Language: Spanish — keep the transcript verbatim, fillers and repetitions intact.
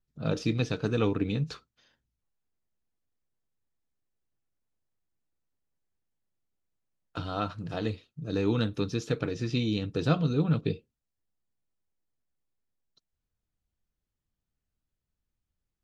A ver si me sacas del aburrimiento. Ah, dale, dale de una. Entonces, ¿te parece si empezamos de una o qué?